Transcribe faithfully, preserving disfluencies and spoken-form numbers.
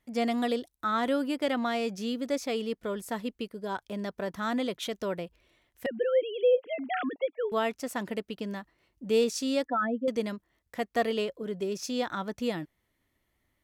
ജനങ്ങളിൽ ആരോഗ്യകരമായ ജീവിതശൈലി പ്രോത്സാഹിപ്പിക്കുക എന്ന പ്രധാന ലക്ഷ്യത്തോടെ ഫെബ്രുവരിയിലെ രണ്ടാമത്തെ ചൊവ്വാഴ്ച സംഘടിപ്പിക്കുന്ന ദേശീയ കായിക ദിനം ഖത്തറിലെ ഒരു ദേശീയ അവധിയാണ്.